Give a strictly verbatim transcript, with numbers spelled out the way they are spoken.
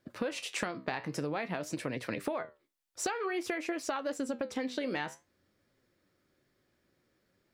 pushed Trump back into the White House in twenty twenty-four. Some researchers saw this as a potentially massive